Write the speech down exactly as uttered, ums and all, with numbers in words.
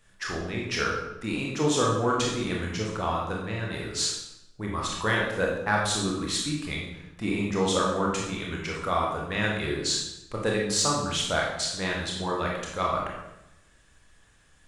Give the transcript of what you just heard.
true nature, the angels are more to the image of God than man is. We must grant that, absolutely speaking, the angels are more to the image of God than man is, but that in some respects man is more like to God.